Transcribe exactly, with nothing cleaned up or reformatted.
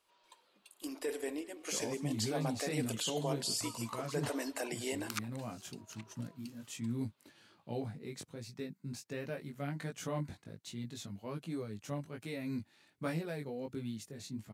Intervenir en procediments en la matèria dels quals sigui completament aliena. januar to tusind og enogtyve. Og ekspræsidentens datter Ivanka Trump, der tjente som rådgiver i Trump-regeringen, var heller ikke overbevist af sin far.